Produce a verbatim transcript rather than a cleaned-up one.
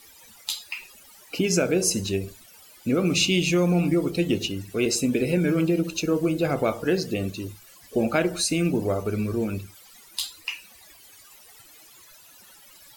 Kizza Besigye niwe mushaija omwe omu by'obutegyeki oyetsimbireho emirundi erikukira obwingi aha bwa purezidenti kwonka arikusimburwa buri murundi.